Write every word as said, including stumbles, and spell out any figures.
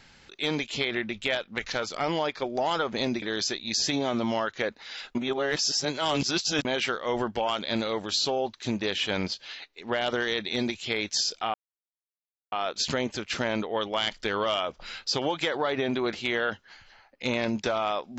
indicator to get, because unlike a lot of indicators that you see on the market, Bueller doesn't measure overbought and oversold conditions. Rather, it indicates uh, uh, strength of trend or lack thereof. So we'll get right into it here and uh,